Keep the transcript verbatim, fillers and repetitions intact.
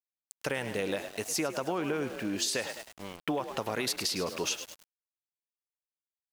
trendeille, että sieltä voi löytyä se tuottava riskisijoitus,